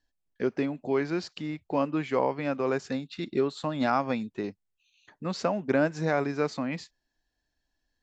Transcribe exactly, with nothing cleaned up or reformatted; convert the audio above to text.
Eu tenho coisas que, quando jovem, adolescente, eu sonhava em ter. Não são grandes realizações,